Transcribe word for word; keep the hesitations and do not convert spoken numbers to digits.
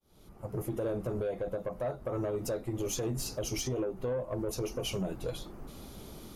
Aprofitarem també aquest apartat per analitzar quins ocells associa l'autor amb els seus personatges.